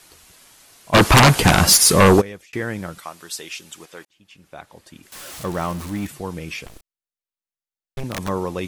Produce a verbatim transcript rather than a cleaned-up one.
Our podcasts are a way of sharing our conversations with our teaching faculty around reformation, of our relationship